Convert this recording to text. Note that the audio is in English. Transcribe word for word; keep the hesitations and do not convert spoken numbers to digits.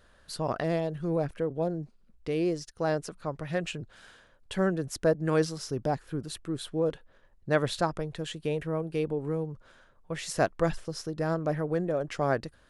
saw Anne, who, after one dazed glance of comprehension, turned and sped noiselessly back through the spruce wood, never stopping till she gained her own gable room, where she sat breathlessly down by her window and tried to